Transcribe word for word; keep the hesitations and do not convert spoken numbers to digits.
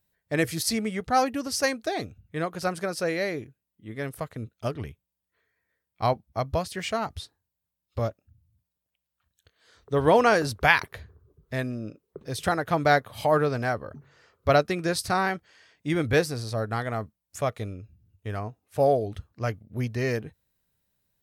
And if you see me, you probably do the same thing, you know, because I'm just going to say, hey, you're getting fucking ugly. I'll, I'll bust your chops. But the Rona is back and it's trying to come back harder than ever. But I think this time, even businesses are not going to fucking, you know, fold like we did